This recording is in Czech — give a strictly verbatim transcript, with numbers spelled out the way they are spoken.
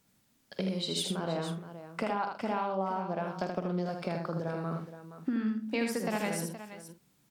Ježišmarja. Král, král Lávra, tak podle mě taky jako drama. Hmm, já už si teda nejsem.